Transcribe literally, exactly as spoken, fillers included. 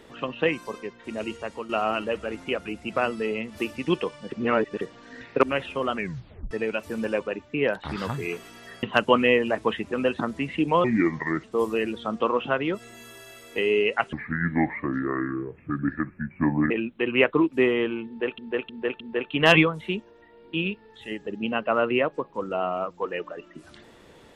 son seis porque finaliza con la, la Eucaristía principal de, de instituto, pero no es solamente celebración de la Eucaristía, sino Ajá. que empieza con el, la exposición del Santísimo y el resto del Santo Rosario. Eh, sí, no sé, hacer el ejercicio de... del, del Vía Cruz, del, del, del, del, del Quinario en sí, y se termina cada día pues con la, con la Eucaristía.